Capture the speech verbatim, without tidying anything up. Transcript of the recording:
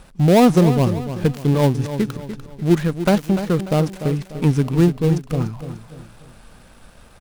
More than one had to know the secret, would have fastened her fast face in the green-glazed pile.